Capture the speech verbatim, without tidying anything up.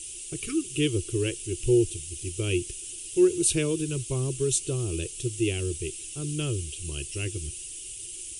I can't give a correct report of the debate, for it was held in a barbarous dialect of the Arabic unknown to my dragoman.